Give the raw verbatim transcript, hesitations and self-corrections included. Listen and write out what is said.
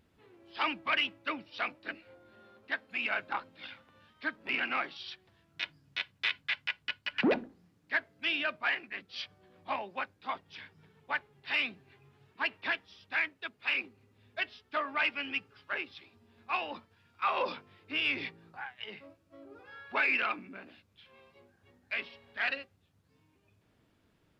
Somebody do something. Get me a doctor. Get me a nurse. Get me a bandage. Oh, what torture. What pain. I can't stand the pain. It's driving me crazy. Oh, oh, he... Uh, wait a minute. Is that it?